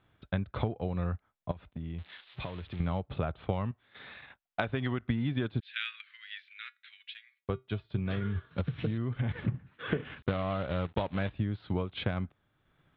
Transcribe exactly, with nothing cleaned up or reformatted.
and co-owner of the Powerlifting Now platform. I think it would be easier to tell who he's not coaching, but just to name a few, there are uh, Bob Matthews, world champ